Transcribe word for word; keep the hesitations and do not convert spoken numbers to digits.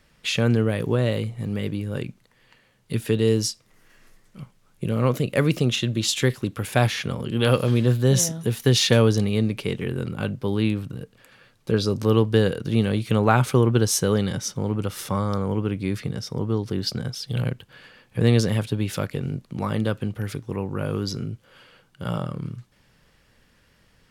shown the right way, and maybe like if it is, you know, I don't think everything should be strictly professional, you know. I mean, if this yeah. if this show is any indicator, then I'd believe that there's a little bit, you know, you can allow for a little bit of silliness, a little bit of fun, a little bit of goofiness, a little bit of looseness, you know. Everything doesn't have to be fucking lined up in perfect little rows and um